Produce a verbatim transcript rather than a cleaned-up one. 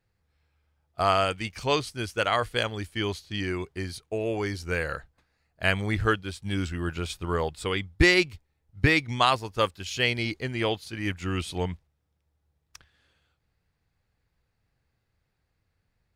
Uh, the closeness that our family feels to you is always there. And when we heard this news, we were just thrilled. So a big, big mazel tov to Shani in the old city of Jerusalem.